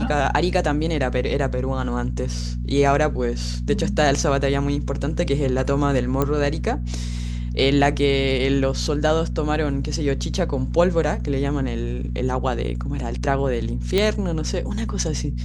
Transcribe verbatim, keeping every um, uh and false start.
Arica, Arica también era, per- era peruano antes. Y ahora pues, de hecho está esa batalla muy importante que es la toma del Morro de Arica, en la que los soldados tomaron, qué sé yo, chicha con pólvora, que le llaman el, el agua de, ¿cómo era? El trago del infierno, no sé, una cosa así.